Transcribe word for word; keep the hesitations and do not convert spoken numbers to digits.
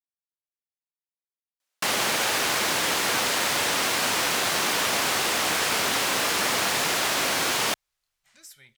This week,